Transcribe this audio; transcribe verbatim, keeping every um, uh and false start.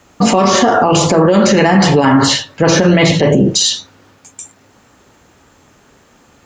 Força els taurons grans blancs, però són més petits.